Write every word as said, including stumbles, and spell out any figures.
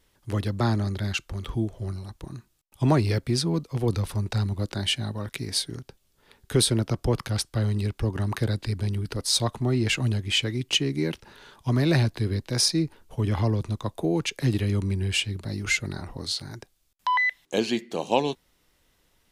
vagy a bánandrás pont hu honlapon. A mai epizód a Vodafone támogatásával készült. Köszönet a Podcast Pioneer program keretében nyújtott szakmai és anyagi segítségért, amely lehetővé teszi, hogy a Halottnak a coach egyre jobb minőségben jusson el hozzád. Ez itt a Halott